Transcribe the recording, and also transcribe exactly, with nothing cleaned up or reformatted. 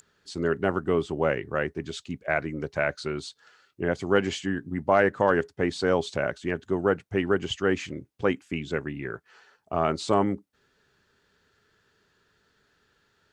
and there it never goes away, right? They just keep adding the taxes. You have to register. We buy a car, you have to pay sales tax. You have to go reg- pay registration plate fees every year. Uh, and some